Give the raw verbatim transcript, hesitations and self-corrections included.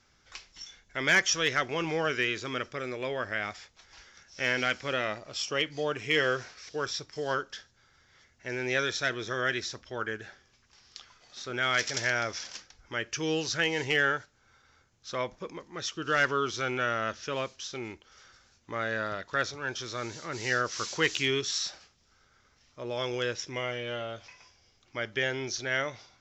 I'm actually have one more of these I'm going to put in the lower half, and I put a, a straight board here for support, and then the other side was already supported. So now I can have my tools hanging here. So I'll put my, my screwdrivers and uh, Phillips and my uh, crescent wrenches on, on here for quick use, along with my uh, my bends now